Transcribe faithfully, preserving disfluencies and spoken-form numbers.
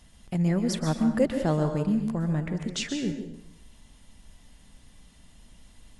And there was Robin Goodfellow waiting for him under the tree.